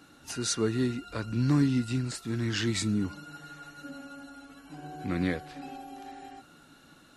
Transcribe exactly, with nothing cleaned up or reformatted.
со своей одной единственной жизнью. Но нет,